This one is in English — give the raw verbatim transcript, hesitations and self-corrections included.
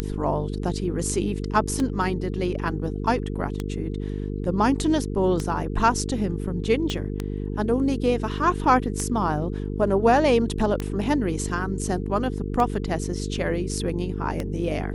enthralled that he received absent-mindedly and without gratitude the mountainous bull's-eye passed to him from Ginger, and only gave a half-hearted smile when a well-aimed pellet from Henry's hand sent one of the prophetess's cherries swinging high in the air.